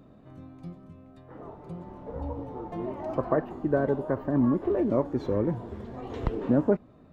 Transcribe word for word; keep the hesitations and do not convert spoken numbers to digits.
Essa parte aqui da área do café é muito legal, pessoal, olha.